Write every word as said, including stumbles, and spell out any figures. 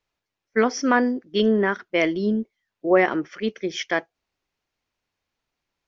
Floßmann ging nach Berlin, wo er am Friedrichstadt